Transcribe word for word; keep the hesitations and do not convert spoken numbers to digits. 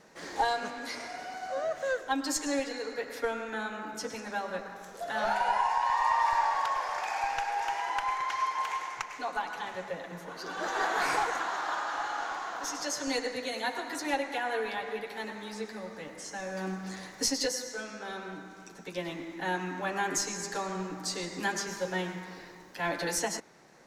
Um, I'm just going to read a little bit from um, Tipping the Velvet. Um, not that kind of bit, unfortunately. This is just from near the beginning. I thought because we had a gallery, I'd read a kind of musical bit. So um, this is just from um, the beginning, um, where Nancy's gone to, Nancy's the main character. It's set